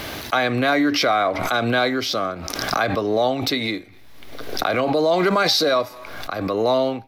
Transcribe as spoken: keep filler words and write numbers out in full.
I am now your child. I am now your son. I belong to you. I don't belong to myself. I belong